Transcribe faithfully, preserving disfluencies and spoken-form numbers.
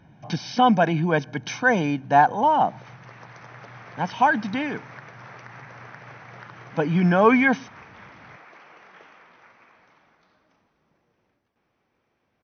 to somebody who has betrayed that love. That's hard to do. But you know your